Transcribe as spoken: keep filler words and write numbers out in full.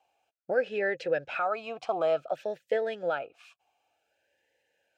We're here to empower you to live a fulfilling life.